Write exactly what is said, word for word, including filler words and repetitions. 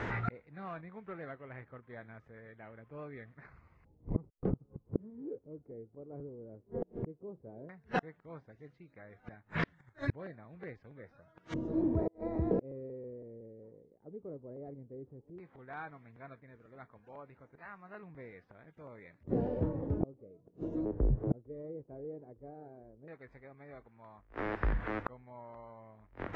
Eh, no, ningún problema con las escorpianas, eh, Laura, todo bien. Ok, por las dudas. Qué cosa, ¿eh? Qué cosa, qué chica esta. Bueno, un beso, un beso. Eh, a mí cuando por ahí alguien te dice, sí, fulano, mengano tiene problemas con vos, dijo, ah, mandale un beso, ¿eh? Todo bien. Ok. Ok, está bien, acá medio que se quedó medio como... como...